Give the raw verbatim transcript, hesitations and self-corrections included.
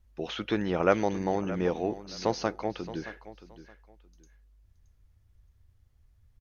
Pour soutenir l'amendement numéro cent cinquante-deux.